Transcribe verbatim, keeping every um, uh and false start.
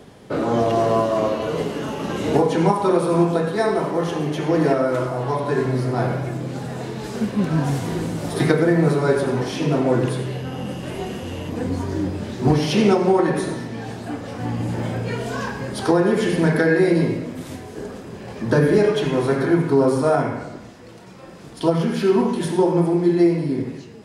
В общем, автора зовут Татьяна, больше ничего я об авторе не знаю. Стихотворение называется «Мужчина молится». Мужчина молится, склонившись на колени, доверчиво закрыв глаза, сложивши руки, словно в умилении,